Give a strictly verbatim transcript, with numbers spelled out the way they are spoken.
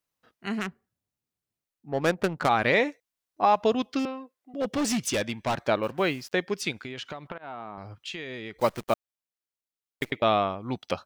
Mhm. Moment în care a apărut uh, opoziția din partea lor. Băi, stai puțin, că ești cam prea... Ce e cu atâta luptă?